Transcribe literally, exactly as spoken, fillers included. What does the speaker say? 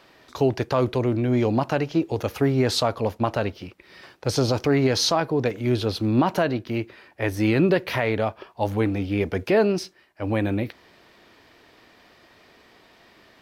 called Te Tautoru Nui o Matariki, or the three-year cycle of Matariki. This is a three-year cycle that uses Matariki as the indicator of when the year begins and when the next